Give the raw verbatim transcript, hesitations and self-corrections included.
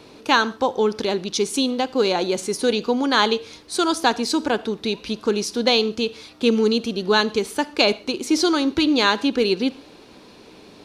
Campo, oltre al vice sindaco e agli assessori comunali, sono stati soprattutto i piccoli studenti che, muniti di guanti e sacchetti, si sono impegnati per il ritorno